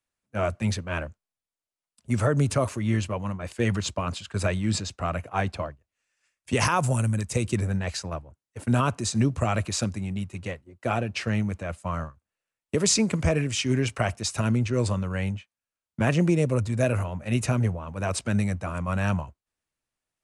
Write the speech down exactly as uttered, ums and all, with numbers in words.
uh, things that matter. You've heard me talk for years about one of my favorite sponsors because I use this product, iTarget. If you have one, I'm going to take you to the next level. If not, this new product is something you need to get. You got to train with that firearm. You ever seen competitive shooters practice timing drills on the range? Imagine being able to do that at home anytime you want without spending a dime on ammo.